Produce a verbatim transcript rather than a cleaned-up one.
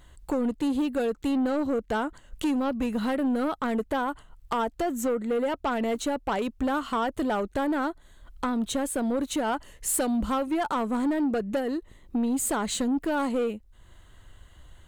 कोणतीही गळती न होता किंवा बिघाड न आणता आतच जोडलेल्या पाण्याच्या पाईपला हात लावताना आमच्या समोरच्या संभाव्य आव्हानांबद्दल मी साशंक आहे.